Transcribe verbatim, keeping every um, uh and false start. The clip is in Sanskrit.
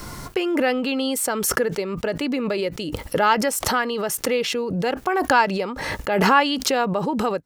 पिङ्ग् रङ्गिणी संस्कृतिं प्रतिबिम्बयति। राजस्थानी वस्त्रेषु दर्पणकार्यं, कढ़ाई च बहु भवति।